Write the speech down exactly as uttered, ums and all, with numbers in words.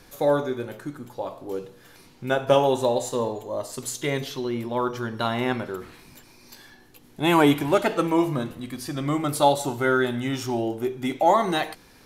farther than a cuckoo clock would. And that bellow is also uh, substantially larger in diameter. And anyway, you can look at the movement. You can see the movement's also very unusual. The, the arm neck